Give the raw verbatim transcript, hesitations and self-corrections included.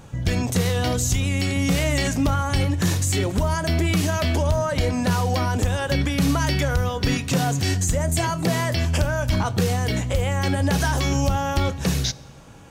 Until she is mine. Still wanna be her boy and I want her to be my girl, because since I've met her I've been in another world.